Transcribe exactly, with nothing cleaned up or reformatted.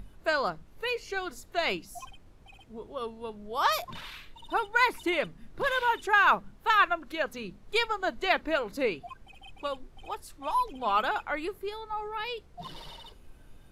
Fella, face showed his face. W w what? Arrest him! Put him on trial! Find him guilty! Give him the death penalty! Well, what's wrong, Lotta? Are you feeling all right?